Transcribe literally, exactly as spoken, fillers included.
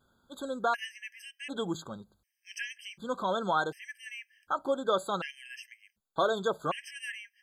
میتونید بعد از این اپیزود رو گوش کنید. اونجا هم کینگپین رو کامل معرفی میکنیم، هم کلی داستان در موردش میگیم. حالا اینجا فرانک رو داریم